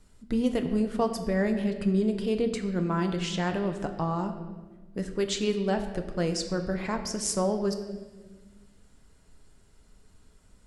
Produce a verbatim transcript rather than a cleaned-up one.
Be that Wingfold's bearing had communicated to her mind a shadow of the awe with which he had left the place where perhaps a soul was